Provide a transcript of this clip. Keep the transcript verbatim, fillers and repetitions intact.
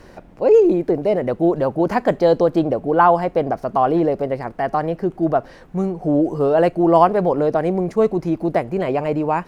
เฮ้ยตื่นเต้นอ่ะเดี๋ยวกูเดี๋ยวกูถ้าเกิดเจอตัวจริงเดี๋ยวกูเล่าให้เป็นแบบสตอรี่เลยเป็นฉากแต่ตอนนี้คือกูแบบมึงหูเหออะไรกูร้อนไปหมดเลยตอนนี้มึงช่วยกูทีกูแต่งที่ไหนยังไงดีวะ